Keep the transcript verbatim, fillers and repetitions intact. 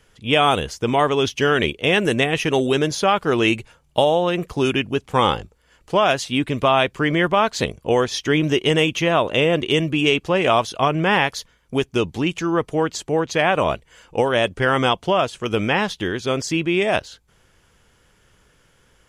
Giannis, The Marvelous Journey, and the National Women's Soccer League, all included with Prime. Plus, you can buy Premier Boxing or stream the N H L and N B A playoffs on Max with the Bleacher Report Sports add-on, or add Paramount Plus for the Masters on C B S.